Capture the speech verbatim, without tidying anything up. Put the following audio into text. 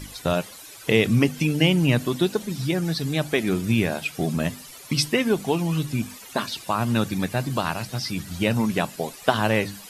Star, ε, με την έννοια του ότι όταν πηγαίνουν σε μια περιοδεία, ας πούμε, πιστεύει ο κόσμος ότι τα σπάνε, ότι μετά την παράσταση βγαίνουν για ποτάρες,